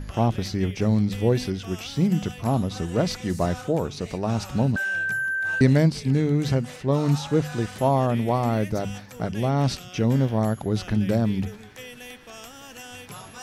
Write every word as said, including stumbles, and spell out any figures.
prophecy of Joan's voices which seemed to promise a rescue by force at the last moment. The immense news had flown swiftly far and wide that at last Joan of Arc was condemned.